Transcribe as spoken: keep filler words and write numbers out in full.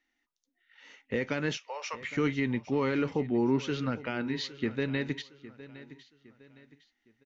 Έκανες όσο πιο γενικό έλεγχο μπορούσες να κάνεις και δεν έδειξες